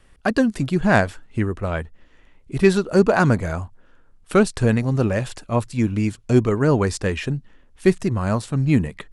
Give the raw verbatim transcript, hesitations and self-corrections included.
"I don't think you have," he replied. "It is at Oberammergau, first turning on the left after you leave Ober railway station, fifty miles from Munich."